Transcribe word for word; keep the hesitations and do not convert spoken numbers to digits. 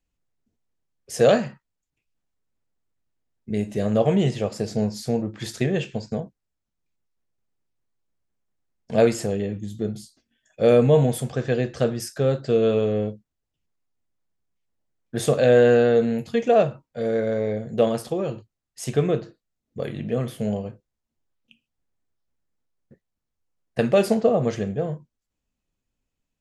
C'est vrai. Mais t'es un normie, genre c'est son son le plus streamé, je pense, non? Ah oui, c'est vrai, il y a Goosebumps. Euh, moi, mon son préféré de Travis Scott, euh, le son, euh, truc là, euh, dans Astroworld, Psychomode. Bah, il est bien le son en vrai. T'aimes pas le son, toi? Moi, je l'aime bien, hein.